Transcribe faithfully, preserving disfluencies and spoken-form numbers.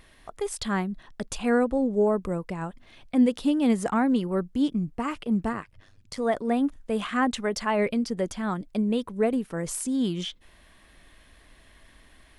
This time, a terrible war broke out, and the king and his army were beaten back and back, till at length they had to retire into the town and make ready for a siege.